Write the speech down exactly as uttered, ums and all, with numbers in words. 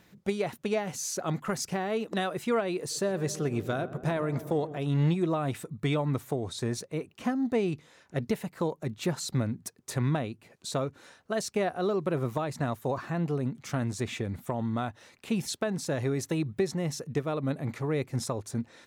B F B S, I'm Chris Kay. Now, if you're a service leaver preparing for a new life beyond the forces, it can be a difficult adjustment to make. So let's get a little bit of advice now for handling transition from uh, Keith Spencer, who is the Business Development and Career Consultant